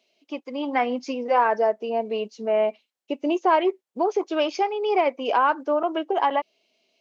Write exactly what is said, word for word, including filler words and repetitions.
कितनी नई चीज़ें आ जाती हैं बीच में, कितनी सारी वो सिचुएशन ही नहीं रहती, आप दोनों बिल्कुल अलग